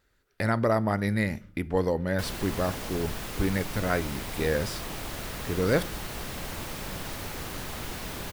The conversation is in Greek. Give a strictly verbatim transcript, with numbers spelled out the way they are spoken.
Ένα πράγμα είναι οι υποδομές που υπάρχουν που είναι τραγικές και το δεύτερο